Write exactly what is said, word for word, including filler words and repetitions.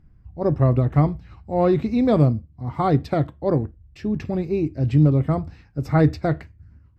autoproud dot com, or you can email them uh, high tech auto two twenty-eight at gmail dot com. That's high tech